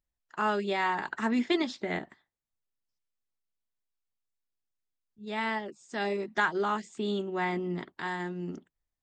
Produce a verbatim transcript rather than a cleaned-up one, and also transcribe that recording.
Oh yeah. Have you finished it? Yeah, so that last scene when um